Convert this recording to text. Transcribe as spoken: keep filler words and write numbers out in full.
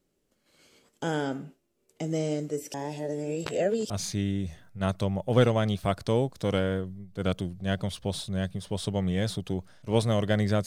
Um, and then this guy had a very hairy... Asi na tom overovaní faktov, ktoré teda tu nejakým spôsobom, nejakým spôsobom je. Sú tu rôzne organizácie,